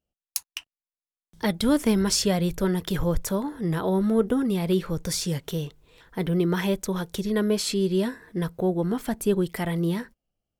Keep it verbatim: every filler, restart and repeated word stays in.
Andũ othe maciarĩtwo na kĩhoto na o mũndũ nĩ arĩ ihoto ciake. Andũ nĩ mahetwo hakiri na meciria na kwoguo mabatiĩ gũikarania